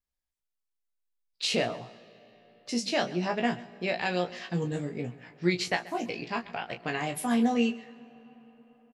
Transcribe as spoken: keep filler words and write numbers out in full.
Chill. Just chill. You have enough. Yeah, I will I will never, you know, reach that point that you talked about. Like when I have finally